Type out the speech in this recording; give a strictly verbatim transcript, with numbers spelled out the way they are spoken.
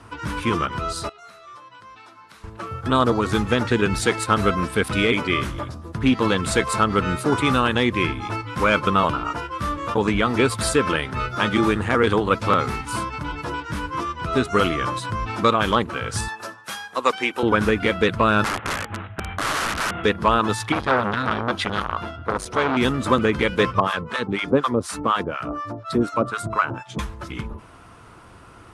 Humans. Nana was invented in six hundred fifty A D. People in six hundred forty-nine A D wear banana. Or the youngest sibling, and you inherit all the clothes. This is brilliant. But I like this. Other people when they get bit by a bit by a mosquito and now matching up. Australians when they get bit by a deadly venomous spider. Tis but a scratch.